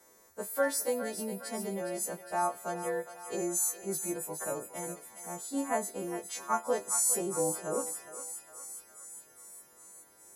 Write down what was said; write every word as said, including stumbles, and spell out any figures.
The first thing that you tend to notice about Thunder is his beautiful coat, and uh, he has a chocolate sable coat.